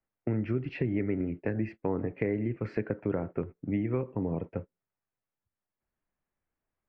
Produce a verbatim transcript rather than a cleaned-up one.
Un giudice yemenita dispone che egli fosse catturato, vivo o morto.